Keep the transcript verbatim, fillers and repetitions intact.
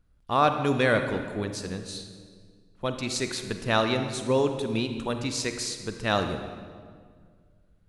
Odd numerical coincidence. twenty-six battalions rode to meet twenty-six battalion.